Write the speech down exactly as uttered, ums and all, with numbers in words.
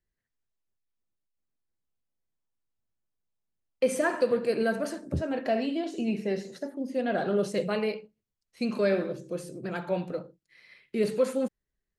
Exacto, porque las vas a, vas a mercadillos y dices, ¿esta funcionará? No lo sé, vale cinco euros, pues me la compro. Y después funciona.